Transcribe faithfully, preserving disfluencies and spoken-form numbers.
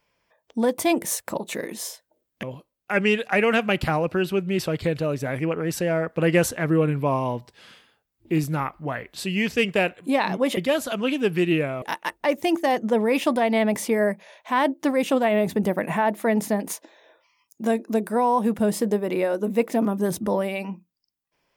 Latinx cultures. Oh, I mean, I don't have my calipers with me, so I can't tell exactly what race they are, but I guess everyone involved is not white. So you think that... Yeah, which... I guess I'm looking at the video. I, I think that the racial dynamics here, had the racial dynamics been different, had, for instance, the, the girl who posted the video, the victim of this bullying,